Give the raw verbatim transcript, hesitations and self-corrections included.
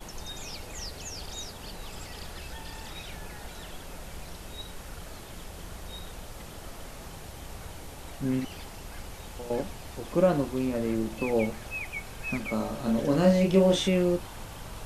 うん、僕らの分野で言うと、なんかあの同じ業種